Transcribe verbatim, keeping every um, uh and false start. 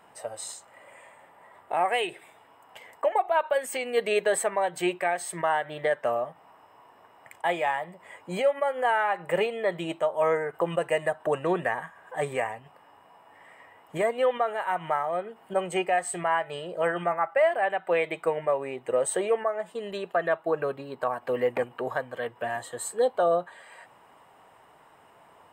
Sus. Okay. Kung mapapansin nyo dito sa mga GCash money na to, ayan, yung mga green na dito or kumbaga na puno na, ayan, yan yung mga amount ng GCash money or mga pera na pwede kong ma-withdraw. So, yung mga hindi pa napuno dito, katulad ng two hundred pesos na to,